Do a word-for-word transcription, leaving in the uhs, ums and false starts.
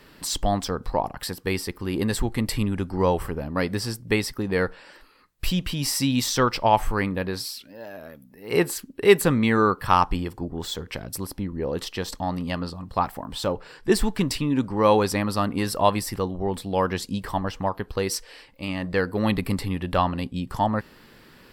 sponsored products. It's basically, and this will continue to grow for them, right? This is basically their P P C search offering that is, uh, it's it's a mirror copy of Google search ads. Let's be real. It's just on the Amazon platform. So this will continue to grow as Amazon is obviously the world's largest e-commerce marketplace, and they're going to continue to dominate e-commerce.